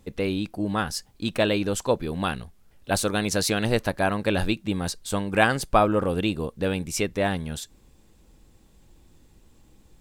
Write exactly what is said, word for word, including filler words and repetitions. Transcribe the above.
T I Q más, y Caleidoscopio Humano. Las organizaciones destacaron que las víctimas son Grans Pablo Rodrigo, de veintisiete años,